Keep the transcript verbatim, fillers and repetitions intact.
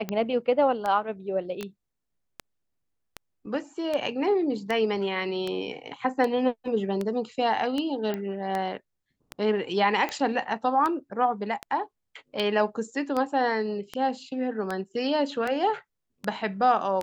اجنبي وكده ولا عربي ولا ايه؟ بصي، اجنبي مش دايما يعني. حاسه ان انا مش بندمج فيها قوي، غير غير يعني اكشن لا طبعا، رعب لا. إيه، لو قصته مثلا فيها شبه الرومانسيه شويه بحبها اه.